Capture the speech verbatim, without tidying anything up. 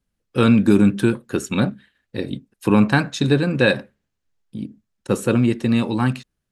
ön görüntü kısmı. E, frontendçilerin de tasarım yeteneği olan